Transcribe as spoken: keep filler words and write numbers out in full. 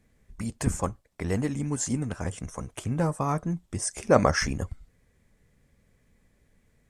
Gebiete von Geländelimousinen reichen von Kinderwagen bis Killermaschine.